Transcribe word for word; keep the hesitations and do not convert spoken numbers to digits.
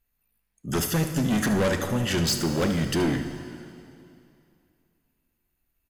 The fact that you can write equations the way you do